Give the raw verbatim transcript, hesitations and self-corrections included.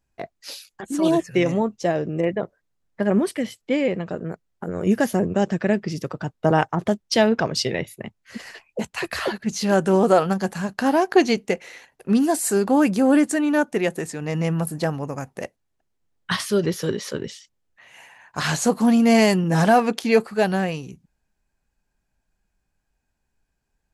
そうねってですよね。思っちゃうんで、だ、だからもしかして、なんかな、あの、ゆかさんが宝くじとか買ったら当たっちゃうかもしれないですね。いや、宝くじはどうだろう。なんか宝くじってみんなすごい行列になってるやつですよね。年末ジャンボとかって。あ、そうです、そうです、そうです。あそこにね、並ぶ気力がない。